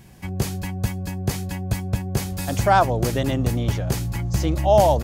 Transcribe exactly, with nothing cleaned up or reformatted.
and travel within Indonesia, seeing all